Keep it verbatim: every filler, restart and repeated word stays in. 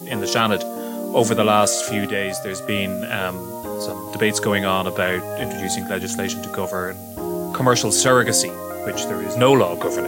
in the Seanad. Over the last few days, there's been um, some debates going on about introducing legislation to govern commercial surrogacy, which there is no law governing.